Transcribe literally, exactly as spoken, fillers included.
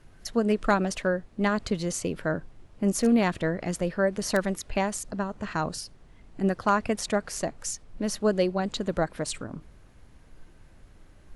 when they promised her not to deceive her. And soon after, as they heard the servants pass about the house, and the clock had struck six, Miss Woodley went to the breakfast-room.